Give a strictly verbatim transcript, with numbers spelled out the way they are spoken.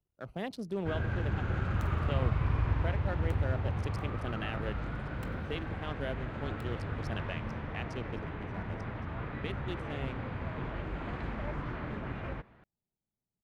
our financials doing well before the company. So credit card rates are up at sixteen percent on average. Savings accounts are averaging zero point zero six percent at banks. Axio Physical Basically saying